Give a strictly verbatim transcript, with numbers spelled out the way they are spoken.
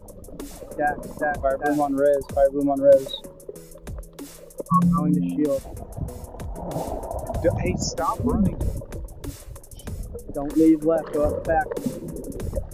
Stack, stack, Fire stack. Boom on res, fire boom on res. I'm going to shield. Hey, stop running. Don't leave left, go up the back.